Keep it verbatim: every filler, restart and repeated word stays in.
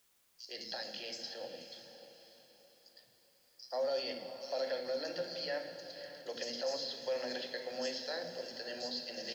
está aquí en este momento. Ahora bien, para calcular la entropía, lo que necesitamos es supone una gráfica como esta, donde tenemos en el